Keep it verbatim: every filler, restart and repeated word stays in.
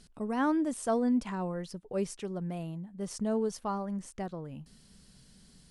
Around the sullen towers of Oyster-le-Main the snow was falling steadily.